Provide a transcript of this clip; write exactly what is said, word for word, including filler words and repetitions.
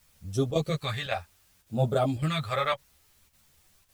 ଯୁବକ କହିଲା, "ମୁଁ ବ୍ରାହ୍ମଣ ଘରର